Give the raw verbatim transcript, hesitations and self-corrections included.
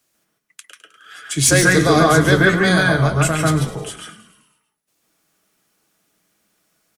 To save, save the lives of every man on that transport.